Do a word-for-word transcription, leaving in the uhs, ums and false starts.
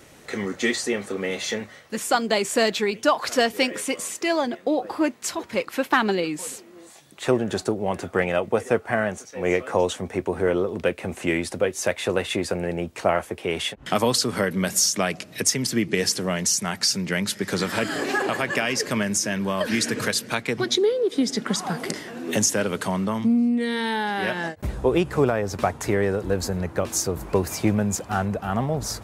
can reduce the inflammation. The Sunday surgery doctor thinks it's still an awkward topic for families. Children just don't want to bring it up with their parents. We get calls from people who are a little bit confused about sexual issues and they need clarification. I've also heard myths like it seems to be based around snacks and drinks, because I've had I've had guys come in saying, well, I've used a crisp packet. What do you mean you've used a crisp packet? Instead of a condom. No. Yeah. Well, E. coli is a bacteria that lives in the guts of both humans and animals.